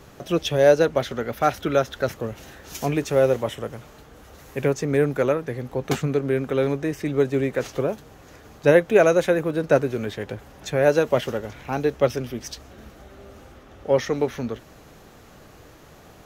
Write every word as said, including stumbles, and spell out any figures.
মাত্র ছয় হাজার পাঁচশো টাকা, ফার্স্ট টু লাস্ট কাজ করা, অনলি ছয় হাজার পাঁচশো টাকা। এটা হচ্ছে মেরুন কালার, দেখেন কত সুন্দর মেরুন কালারের মধ্যে সিলভার জরি কাজ করা। যারা একটু আলাদা শাড়ি খোঁজেন তাদের জন্য সেটা ছয় হাজার পাঁচশো টাকা, হান্ড্রেড পার্সেন্ট ফিক্সড, অসম্ভব সুন্দর।